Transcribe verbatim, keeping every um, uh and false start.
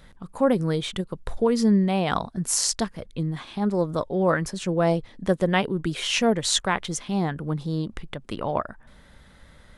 Accordingly, she took a poisoned nail and stuck it in the handle of the oar in such a way that the knight would be sure to scratch his hand when he picked up the oar.